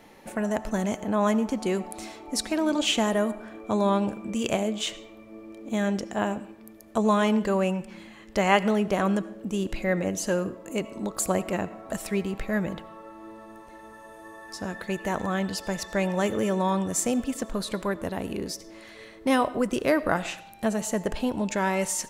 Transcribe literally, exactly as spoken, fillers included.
in front of that planet, and all I need to do is create a little shadow along the edge and uh, a line going diagonally down the, the pyramid so it looks like a, a three D pyramid. So I'll create that line just by spraying lightly along the same piece of poster board that I used. Now with the airbrush, as I said, the paint will dry as